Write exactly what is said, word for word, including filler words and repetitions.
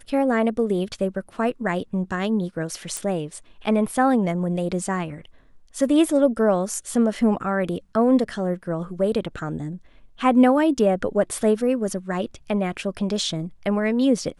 Carolina believed they were quite right in buying Negroes for slaves, and in selling them when they desired. So these little girls, some of whom already owned a colored girl who waited upon them, had no idea but what slavery was a right and natural condition, and were amused at